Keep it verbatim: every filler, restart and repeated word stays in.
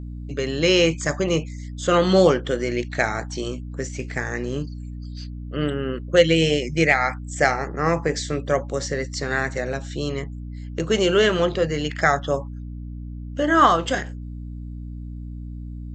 di bellezza, quindi sono molto delicati questi cani. Mm, quelli di razza, no? Perché sono troppo selezionati alla fine. E quindi lui è molto delicato. Però, cioè,